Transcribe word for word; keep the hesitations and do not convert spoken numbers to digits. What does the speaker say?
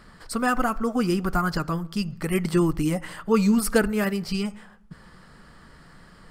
सो मैं यहाँ पर आप लोगों को यही बताना चाहता हूँ कि ग्रिड जो होती है वो यूज़ करनी आनी चाहिए।